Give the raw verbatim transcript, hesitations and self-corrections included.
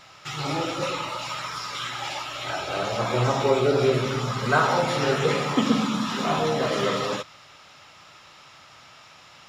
Hapon ko din. Laos na ito.